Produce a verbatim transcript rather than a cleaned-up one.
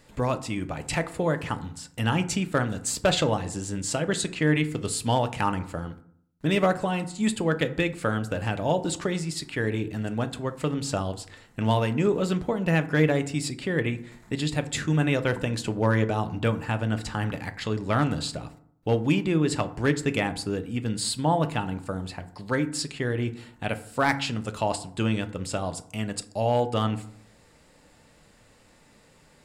Brought to you by Tech four Accountants, an I T firm that specializes in cybersecurity for the small accounting firm. Many of our clients used to work at big firms that had all this crazy security and then went to work for themselves, and while they knew it was important to have great I T security, they just have too many other things to worry about and don't have enough time to actually learn this stuff. What we do is help bridge the gap so that even small accounting firms have great security at a fraction of the cost of doing it themselves, and it's all done